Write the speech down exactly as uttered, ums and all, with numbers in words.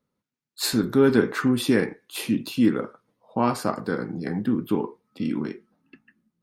此歌的出现取替了花洒的年度作地位。